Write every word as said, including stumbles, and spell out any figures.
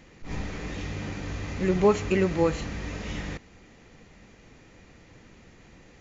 любовь и любовь